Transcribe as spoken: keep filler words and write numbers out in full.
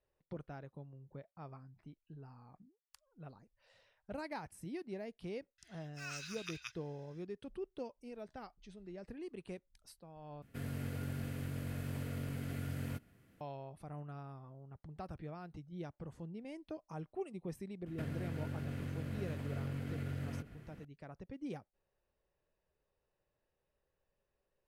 portare comunque avanti la, la live. Ragazzi, io direi che eh, vi ho detto, vi ho detto tutto. In realtà ci sono degli altri libri che sto... farò una, una puntata più avanti di approfondimento. Alcuni di questi libri li andremo ad approfondire durante le nostre puntate di Karatepedia.